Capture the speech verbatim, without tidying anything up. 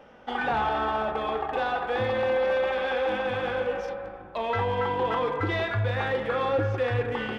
Otra vez, oh, qué bello sería.